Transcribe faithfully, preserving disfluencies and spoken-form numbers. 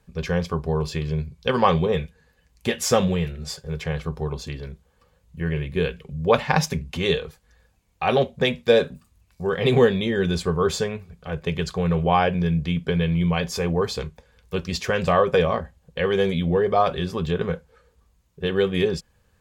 the transfer portal season, never mind win, get some wins in the transfer portal season, you're going to be good. What has to give? I don't think that we're anywhere near this reversing. I think it's going to widen and deepen, and you might say worsen. Look, these trends are what they are. Everything that you worry about is legitimate. It really is.